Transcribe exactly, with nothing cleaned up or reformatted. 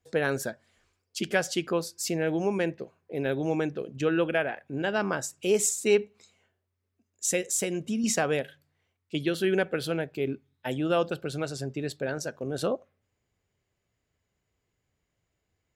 esperanza. Chicas, chicos, si en algún momento, en algún momento yo lograra nada más ese sentir y saber que yo soy una persona que ayuda a otras personas a sentir esperanza, con eso